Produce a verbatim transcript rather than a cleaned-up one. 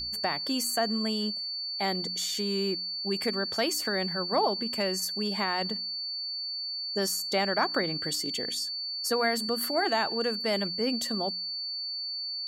back east suddenly, and she we could replace her in her role because we had the standard operating procedures. So whereas before that would have been a big tumult,